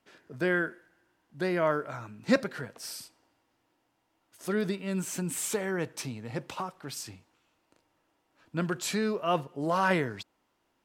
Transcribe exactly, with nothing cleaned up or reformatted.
They're, they are um, hypocrites through the insincerity, the hypocrisy. Number two, of liars.